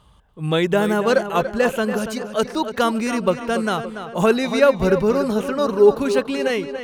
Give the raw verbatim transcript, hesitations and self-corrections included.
मैदानावर आपल्या संघाची अचूक कामगिरी बघताना ऑलिव्हाया भरभरून हसणं रोखू शकली नाही.